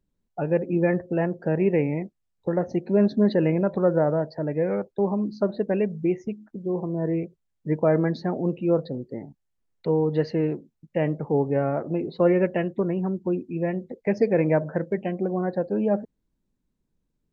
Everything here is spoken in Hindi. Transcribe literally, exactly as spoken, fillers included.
अगर इवेंट प्लान कर ही रहे हैं, थोड़ा सीक्वेंस में चलेंगे ना, थोड़ा ज़्यादा अच्छा लगेगा। तो हम सबसे पहले बेसिक जो हमारे रिक्वायरमेंट्स हैं उनकी ओर चलते हैं। तो जैसे टेंट हो गया, नहीं सॉरी, अगर टेंट तो नहीं, हम कोई इवेंट कैसे करेंगे? आप घर पे टेंट लगवाना चाहते हो या फिर